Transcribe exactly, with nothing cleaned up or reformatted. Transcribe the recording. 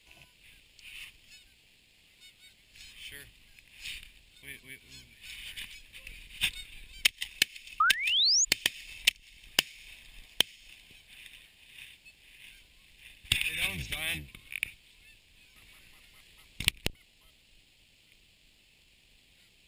Sure. Wait, wait, wait. Hey, that one's dying.